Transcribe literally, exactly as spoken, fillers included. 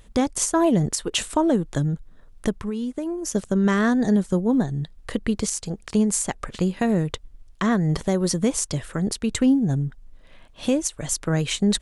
dead silence which followed them, the breathings of the man and of the woman could be distinctly and separately heard, and there was this difference between them. His respirations